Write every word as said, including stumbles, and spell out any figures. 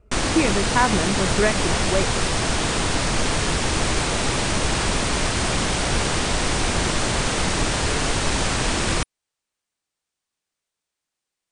Here the cabman was directed to wait.